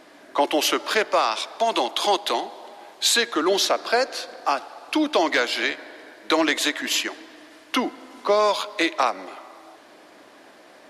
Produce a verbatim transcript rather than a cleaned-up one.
quand on se prépare pendant trente ans, c'est que l'on s'apprête à tout engager dans l'exécution. Tout, corps et âme.